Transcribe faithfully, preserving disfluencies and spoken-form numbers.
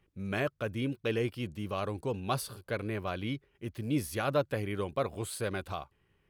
میں قدیم قلعے کی دیواروں کو مسخ کرنے والی اتنی زیادہ تحریروں پر غصے میں تھا۔